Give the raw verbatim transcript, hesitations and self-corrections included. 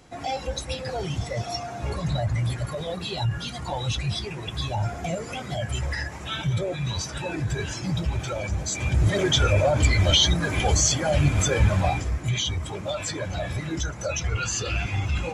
Europski kvalitet. Kompletna ginekologija, ginekološka hirurgija, Euromedik. Udobnost, kvalitet i dugotrajnost. Villager alati i mašine po sjajnim cenama. Više informacija na villager tačka r s.